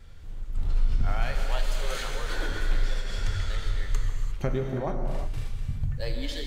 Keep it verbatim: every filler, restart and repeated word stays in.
Alright, one, two, and I'm working. How do you open what? Like usually